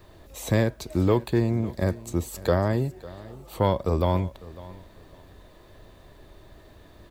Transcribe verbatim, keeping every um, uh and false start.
sat looking at the sky for a long